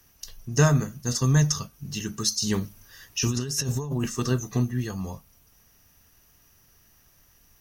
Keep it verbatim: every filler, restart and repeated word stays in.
Dame! notre maître, dit le postillon, je voudrais savoir où il faudrait vous conduire, moi.